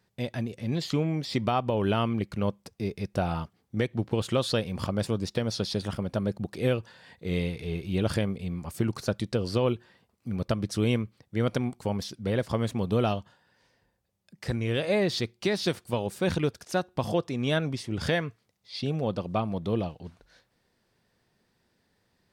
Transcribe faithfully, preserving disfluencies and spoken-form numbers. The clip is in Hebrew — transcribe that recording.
אני, אין שום סיבה בעולם לקנות את המקבוק פרו שלוש עשרה עם חמש ועוד שתים עשרה, שיש לכם את המקבוק אייר, יהיה לכם עם אפילו קצת יותר זול, עם אותם ביצועים, ואם אתם כבר ב-אלף וחמש מאות דולר, כנראה שקשב כבר הופך להיות קצת פחות עניין בשבילכם, שימו עוד ארבע מאות דולר, עוד